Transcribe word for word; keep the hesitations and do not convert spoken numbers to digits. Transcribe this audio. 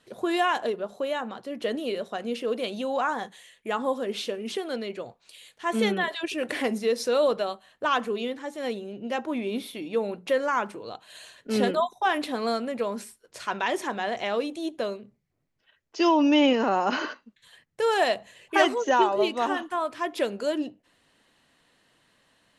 灰暗，呃，不灰暗嘛，就是整体环境是有点幽暗，然后很神圣的那种。它现在嗯就是感觉所有的蜡烛，因为它现在已经应该不允许用真蜡烛了，全都嗯，换成了那种惨白惨白的 L E D 灯。救命啊！对，然太后你就可以假了吧！看到它整个